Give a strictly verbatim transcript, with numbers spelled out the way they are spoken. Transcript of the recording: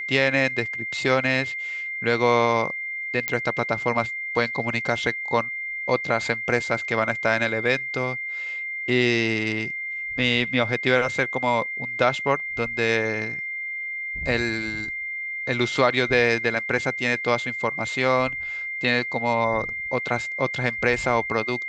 tienen, descripciones. Luego, dentro de estas plataformas pueden comunicarse con otras empresas que van a estar en el evento. Y mi, mi objetivo era hacer como un dashboard donde el, el usuario de, de la empresa tiene toda su información, tiene como otras, otras empresas o productos